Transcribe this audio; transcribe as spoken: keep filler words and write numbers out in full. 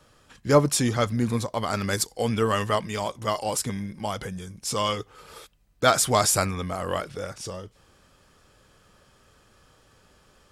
The other two have moved on to other animes on their own without me without asking my opinion. So that's where I stand on the matter right there. So